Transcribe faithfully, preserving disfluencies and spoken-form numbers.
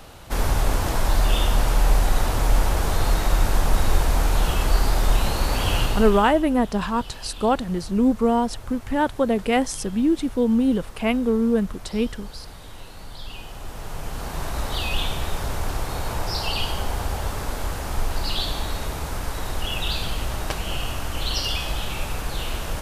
On arriving at the hut, Scott and his lubras prepared for their guests a beautiful meal of kangaroo and potatoes.